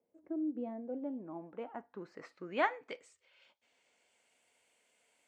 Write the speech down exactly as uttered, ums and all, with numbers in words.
cambiándole el nombre a tus estudiantes.